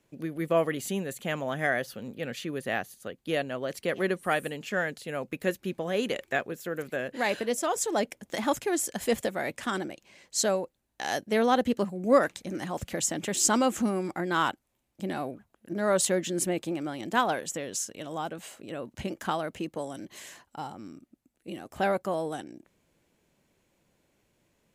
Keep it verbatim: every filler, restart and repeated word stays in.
we, we've already seen this, Kamala Harris, when, you know, she was asked, it's like, yeah, no, let's get yes. rid of private insurance, you know, because people hate it. That was sort of the... Right, but it's also like the healthcare is a fifth of our economy. So uh, there are a lot of people who work in the healthcare center, some of whom are not, you know, neurosurgeons making a million dollars. There's, you know, a lot of, you know, pink collar people and, um, you know, clerical and